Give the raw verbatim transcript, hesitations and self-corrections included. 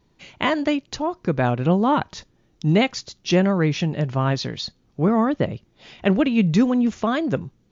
And they talk about it a lot. Next generation advisors. Where are they? And what do you do when you find them?